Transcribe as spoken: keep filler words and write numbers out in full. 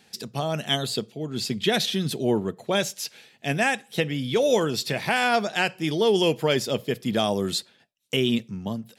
upon our supporters' suggestions or requests, and that can be yours to have at the low, low price of fifty dollars a month.